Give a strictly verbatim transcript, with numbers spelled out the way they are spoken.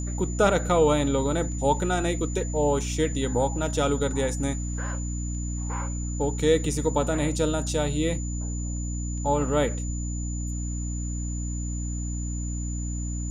कुत्ता रखा हुआ है इन लोगों ने, भौंकना नहीं कुत्ते। ओह शिट, ये भौंकना चालू कर दिया इसने। ओके, किसी को पता नहीं चलना चाहिए। All right,